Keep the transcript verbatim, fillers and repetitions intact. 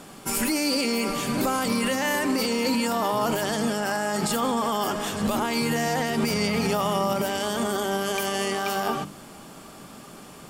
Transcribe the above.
فلین باyrem یاره جان باyrem یاره